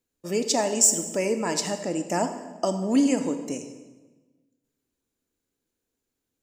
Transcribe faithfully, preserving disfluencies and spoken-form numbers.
चव्वेचाळीस रुपये माझ्याकरिता अमूल्य होते.